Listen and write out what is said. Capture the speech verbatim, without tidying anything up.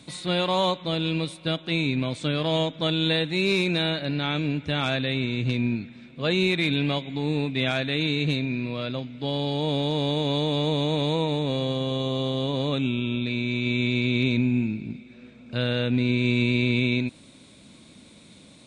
الصراط المستقيم صراط الذين أنعمت عليهم غير المغضوب عليهم ولا الضالين آمين.